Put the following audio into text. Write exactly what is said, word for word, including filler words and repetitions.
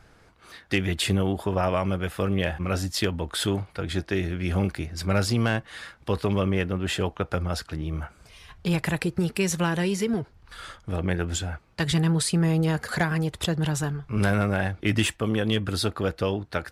Ty většinou uchováváme ve formě mrazicího boxu, takže ty výhonky zmrazíme, potom velmi jednoduše oklepeme a sklidíme. Jak raketníky zvládají zimu? Velmi dobře. Takže nemusíme je nějak chránit před mrazem? Ne, ne, ne. I když poměrně brzo kvetou, tak